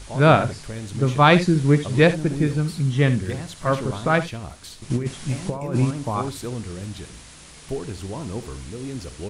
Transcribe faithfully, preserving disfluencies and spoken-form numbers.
Thus, the vices which despotism engenders are precisely which equality fosters. Four-cylinder engine. Ford has won over millions of loyal